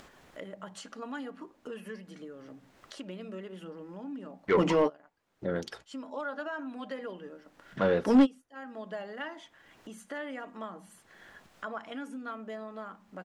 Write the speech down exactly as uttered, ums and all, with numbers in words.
e, açıklama yapıp özür diliyorum. Ki benim böyle bir zorunluluğum yok, yok. hoca olarak. Evet. Şimdi orada ben model oluyorum. Evet. Bunu ister modeller, ister yapmaz. Ama en azından ben ona bak